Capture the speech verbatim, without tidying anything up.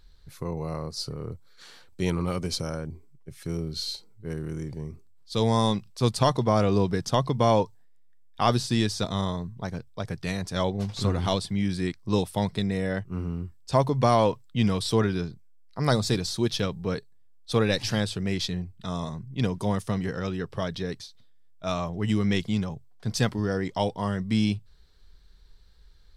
for a while. So being on the other side, it feels very relieving. So um, so talk about it a little bit. Talk about, obviously it's um like a like a dance album, sort mm-hmm. of house music, a little funk in there. Mm-hmm. Talk about, you know, sort of the, I'm not gonna say the switch up, but sort of that transformation. Um, you know, going from your earlier projects, uh, where you were making, you know, contemporary alt R and B.